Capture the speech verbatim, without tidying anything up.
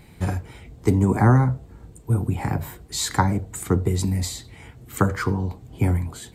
Uh, the new era where we have Skype for business, virtual hearings.